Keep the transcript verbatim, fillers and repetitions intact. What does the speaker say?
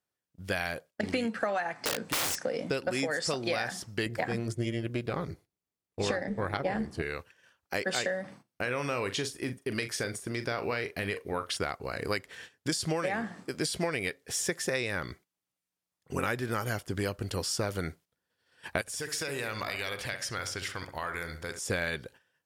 that like being proactive, basically, that leads to yeah. less big yeah. things needing to be done or, sure. or happening yeah. to you. I, For sure. I, I don't know. It just, it, it makes sense to me that way. And it works that way. Like this morning, yeah. this morning at six a.m. when I did not have to be up until seven, at six a.m. I got a text message from Arden that said,